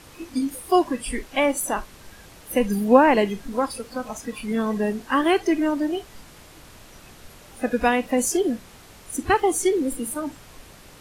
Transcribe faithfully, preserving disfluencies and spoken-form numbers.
Il faut que tu aies ça. Cette voix, elle a du pouvoir sur toi parce que tu lui en donnes. Arrête de lui en donner. Ça peut paraître facile. C'est pas facile, mais c'est simple.